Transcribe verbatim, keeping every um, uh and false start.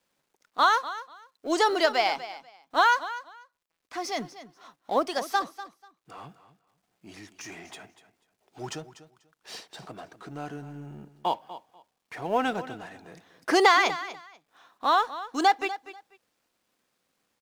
어? 오전 무렵에. 어? 당신 어디 갔어? 나? 일주일 전. 오전? 잠깐만, 그날은 어 병원에 갔던 날인데. 그날? 어? 문 앞을